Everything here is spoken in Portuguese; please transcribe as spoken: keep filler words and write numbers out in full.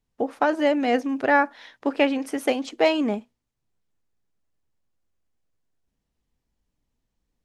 por fazer mesmo para porque a gente se sente bem, né?